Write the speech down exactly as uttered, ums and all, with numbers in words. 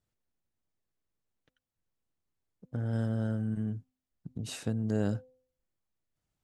Ähm, Ich finde,